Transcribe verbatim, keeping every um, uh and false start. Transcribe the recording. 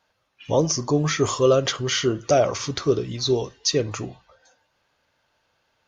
王子宫是荷兰城市代尔夫特的一座建筑。